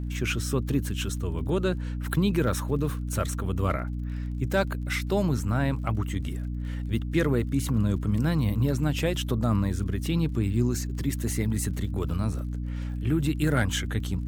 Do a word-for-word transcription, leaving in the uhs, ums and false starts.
тысяча шестьсот тридцать шестого года в книге расходов царского двора. Итак, что мы знаем об утюге? Ведь первое письменное упоминание не означает, что данное изобретение появилось триста семьдесят три года назад. Люди и раньше каким